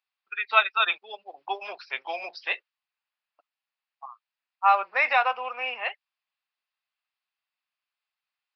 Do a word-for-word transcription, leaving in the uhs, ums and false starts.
Sorry sorry Gomukh Gomukh से गोमुख से हाँ उतने ही ज्यादा दूर नहीं है।